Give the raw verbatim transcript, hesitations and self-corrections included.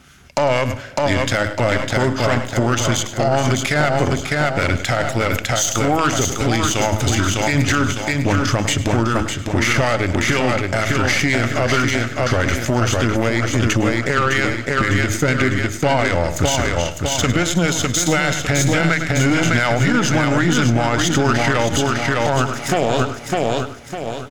of the attack by pro-Trump forces on the Capitol. That attack left scores of police officers injured. One Trump supporter was shot and killed after she and others tried to force their way into an area being defended by officers. Some business slash pandemic news. Now, here's one reason why store shelves aren't full.